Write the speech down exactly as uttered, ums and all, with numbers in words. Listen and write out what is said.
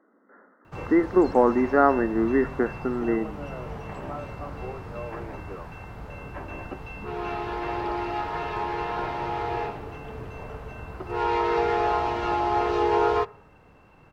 Please look for Lisa when you reach Preston Lane.